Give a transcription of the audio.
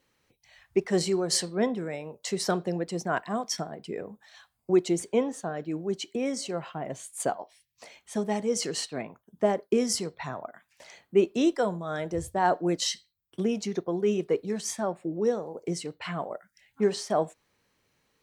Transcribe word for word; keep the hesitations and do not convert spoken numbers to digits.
because you are surrendering to something which is not outside you, which is inside you, which is your highest self. So that is your strength. That is your power. The ego mind is that which leads you to believe that your self-will is your power. Your self